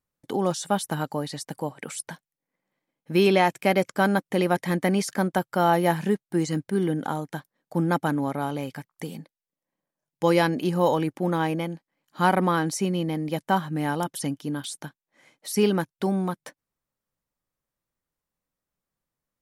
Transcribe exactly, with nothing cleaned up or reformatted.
ulos vastahakoisesta kohdusta. Viileät kädet kannattelivat häntä niskan takaa ja ryppyisen pyllyn alta, kun napanuoraa leikattiin. Pojan iho oli punainen, harmaan sininen ja tahmea lapsenkinasta, silmät tummat,